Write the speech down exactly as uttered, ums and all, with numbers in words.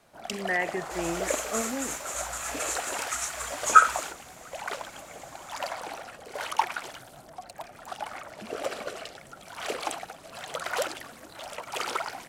magazines a week.